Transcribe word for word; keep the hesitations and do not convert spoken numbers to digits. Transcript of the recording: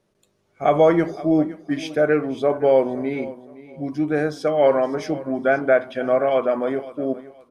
هوای خوب، بیشتر روزا بارونی، وجود حس آرامش و بودن در کنار آدمای خوب